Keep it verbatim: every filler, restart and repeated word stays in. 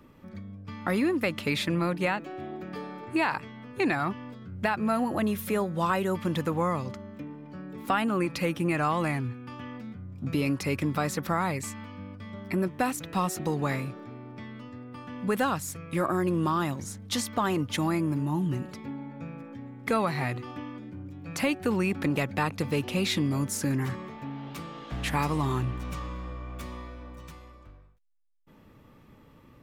Are you in vacation mode yet? Yeah, you know, that moment when you feel wide open to the world. Finally taking it all in. Being taken by surprise. In the best possible way. With us, you're earning miles just by enjoying the moment. Go ahead. Take the leap and get back to vacation mode sooner. Travel on.